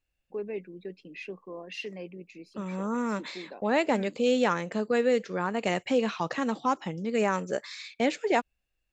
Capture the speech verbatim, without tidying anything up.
龟背竹就挺适合室内绿植新手起步的。我也感觉可以养一棵龟背竹，然后再给它配一个好看的花盆，这个样子。哎，说起来。